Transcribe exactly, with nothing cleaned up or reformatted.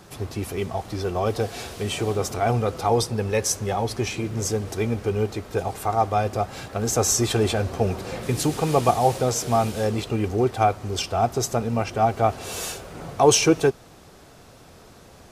Definitiv eben auch diese Leute, wenn ich höre, dass dreihunderttausend im letzten Jahr ausgeschieden sind, dringend benötigte auch Facharbeiter, dann ist das sicherlich ein Punkt. Hinzu kommt aber auch, dass man äh, nicht nur die Wohltaten des Staates dann immer stärker ausschüttet,